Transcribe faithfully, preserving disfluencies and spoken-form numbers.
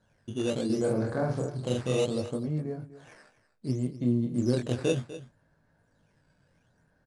llegar a llegar a la casa, sentarse a ver a la familia y, y, y ver qué hacer.